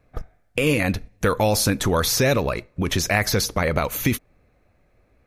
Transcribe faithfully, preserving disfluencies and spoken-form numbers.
And they're all sent to our satellite, which is accessed by about fifty